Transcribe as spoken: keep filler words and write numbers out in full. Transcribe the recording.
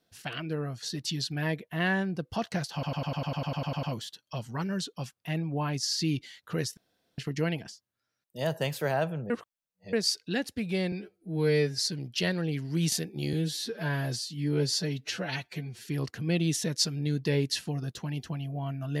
founder of Citius Mag, and the podcast host of Runners of N Y C. Chris, thanks for joining us. Yeah, thanks for having me. Chris, let's begin with some generally recent news as U S A Track and Field Committee set some new dates for the twenty twenty-one Olympics.